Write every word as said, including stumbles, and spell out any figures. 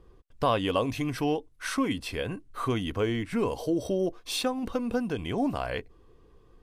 大野狼听说睡前喝一杯热乎乎、香喷喷的牛奶，